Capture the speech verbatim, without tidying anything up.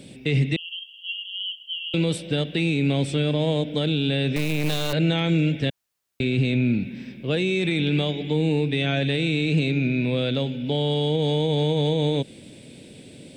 اهدنا المستقيم صراط الذين أنعمت عليهم غير المغضوب عليهم ولا الضالين.